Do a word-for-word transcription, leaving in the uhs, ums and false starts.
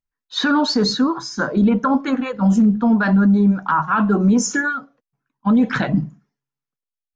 Selon ces sources, il est enterré dans une tombe anonyme à Radomysl, en Ukraine.